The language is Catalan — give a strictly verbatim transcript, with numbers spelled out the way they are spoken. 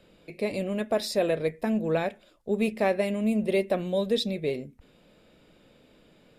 en una parcel·la rectangular ubicada en un indret amb molt desnivell.